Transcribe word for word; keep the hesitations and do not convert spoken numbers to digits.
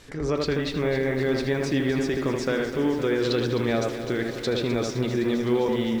Zaczęliśmy grać więcej i więcej koncertów, dojeżdżać do miast, w których wcześniej nas nigdy nie było i